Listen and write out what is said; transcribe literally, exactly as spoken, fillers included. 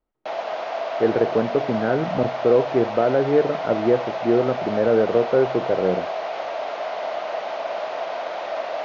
El recuento final mostró que Balaguer había sufrido la primera derrota de su carrera.